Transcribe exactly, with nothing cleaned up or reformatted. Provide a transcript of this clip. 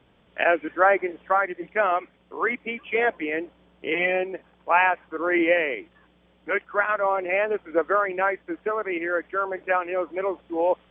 as the Dragons try to become repeat champions in Class three A. Good crowd on hand. This is a very nice facility here at Germantown Hills Middle School.